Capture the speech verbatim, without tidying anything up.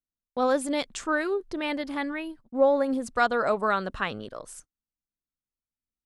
"Well, isn't it true?" demanded Henry, rolling his brother over on the pine needles.